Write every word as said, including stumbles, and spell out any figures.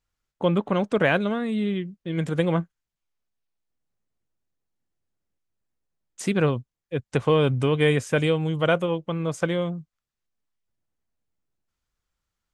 conduzco un auto real nomás y, y me entretengo más. Sí, pero este juego dudo que haya salido muy barato cuando salió.